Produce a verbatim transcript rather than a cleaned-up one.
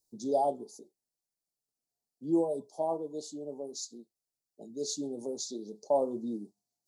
geography. You are a part of this university, and this university is a part of you.